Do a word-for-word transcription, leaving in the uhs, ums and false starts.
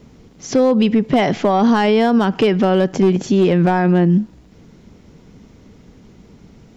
So be prepared for a higher market volatility environment.